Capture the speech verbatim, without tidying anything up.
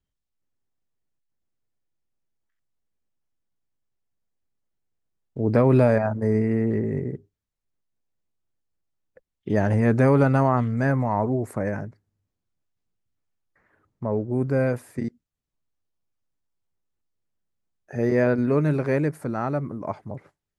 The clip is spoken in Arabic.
ودولة يعني يعني هي دولة نوعا ما معروفة يعني، موجودة في. هي اللون الغالب في العلم الأحمر.